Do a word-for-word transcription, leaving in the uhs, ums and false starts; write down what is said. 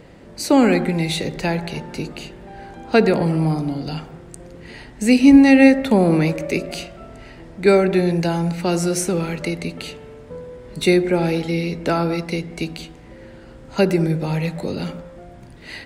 Sonra güneşe terk ettik, hadi orman ola. Zihinlere tohum ektik, gördüğünden fazlası var dedik. Cebrail'i davet ettik, hadi mübarek ola.